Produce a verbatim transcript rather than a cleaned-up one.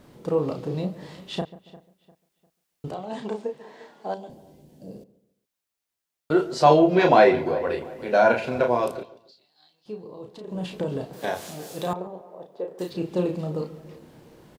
അത്രേ ഉള്ളൂ. അതിന് എന്താണ് വേണ്ടത്? അതാണ് ഒരു സൗമ്യമായിരിക്കും അവിടെ ഈ ഡയറക്ഷന്റെ ഭാഗത്ത്. എനിക്ക് ഒച്ചെടുക്കുന്ന ഇഷ്ടമല്ല. ഒരാൾ ഒച്ചെടുത്ത് ചീത്ത വിളിക്കുന്നത്